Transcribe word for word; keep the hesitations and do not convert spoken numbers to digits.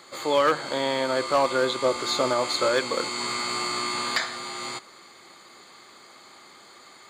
floor, and I apologize about the sun outside, but